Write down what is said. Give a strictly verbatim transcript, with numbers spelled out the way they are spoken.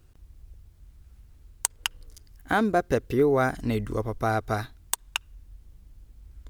Amba pɛprɛwa na adua papaapa.